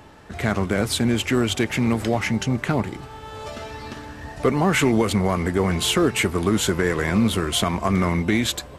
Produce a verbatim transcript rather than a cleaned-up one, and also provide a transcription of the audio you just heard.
cattle deaths in his jurisdiction of Washington County. But Marshall wasn't one to go in search of elusive aliens or some unknown beast.